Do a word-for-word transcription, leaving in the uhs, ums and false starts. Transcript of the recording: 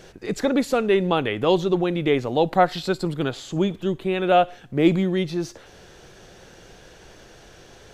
It's going to be Sunday and Monday. Those are the windy days. A low pressure system is going to sweep through Canada, maybe reaches